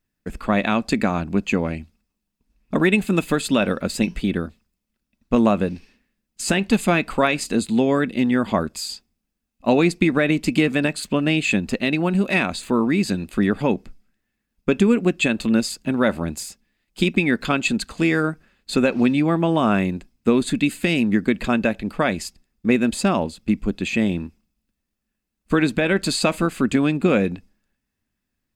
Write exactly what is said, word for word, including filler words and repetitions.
Cry out to God with joy. A reading from the first letter of Saint Peter. Beloved, sanctify Christ as Lord in your hearts. Always be ready to give an explanation to anyone who asks for a reason for your hope. But do it with gentleness and reverence, keeping your conscience clear, so that when you are maligned, those who defame your good conduct in Christ may themselves be put to shame. For it is better to suffer for doing good,